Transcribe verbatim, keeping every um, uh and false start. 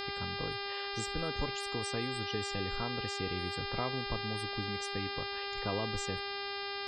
кондой. За спиной творческого союза Джесси Алехандро, серии видеотравмы под музыку из микстейпа и коллабы с